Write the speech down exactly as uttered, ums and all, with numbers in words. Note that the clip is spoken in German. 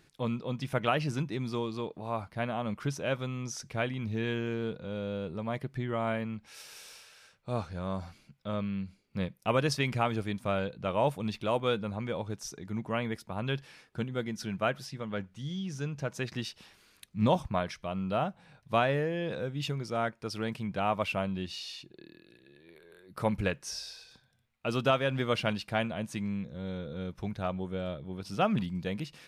Und, und die Vergleiche sind eben so, so boah, keine Ahnung, Chris Evans, Kylene Hill, äh, LaMichael Pirine, ach ja, ähm, nee. Aber deswegen kam ich auf jeden Fall darauf und ich glaube, dann haben wir auch jetzt genug Running Backs behandelt, können übergehen zu den Wide Receivers, weil die sind tatsächlich noch mal spannender, weil, äh, wie schon gesagt, das Ranking da wahrscheinlich äh, komplett... Also da werden wir wahrscheinlich keinen einzigen äh, Punkt haben, wo wir, wo wir zusammenliegen, denke ich.